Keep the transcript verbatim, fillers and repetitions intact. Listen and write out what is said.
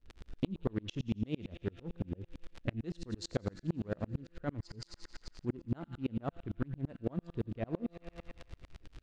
Inquiry should be made after Vulcanwick, and this were discovered anywhere on his premises, would it not be enough to bring him at once to the gallows?